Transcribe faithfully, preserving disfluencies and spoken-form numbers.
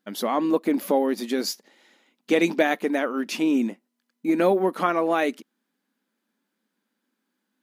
Um, so I'm looking forward to just getting back in that routine. You know what we're kind of like?